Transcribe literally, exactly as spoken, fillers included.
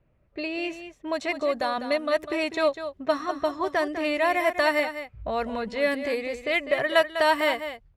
Please मुझे गोदाम में मत भेजो, वहाँ बहुत अंधेरा रहता है और मुझे अंधेरे से डर लगता है।